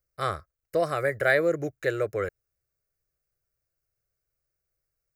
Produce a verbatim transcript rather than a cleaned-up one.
आं तो हांवें ड्रायवर बूक केल्लो पळय.